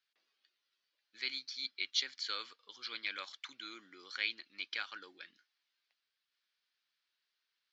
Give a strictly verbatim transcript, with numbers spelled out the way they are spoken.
Veliký et Chevtsov rejoignent alors tous deux le Rhein-Neckar Löwen.